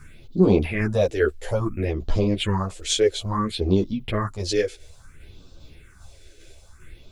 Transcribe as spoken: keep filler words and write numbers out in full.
You ain't had that there coat and them pants on for six months, and yet you talk as if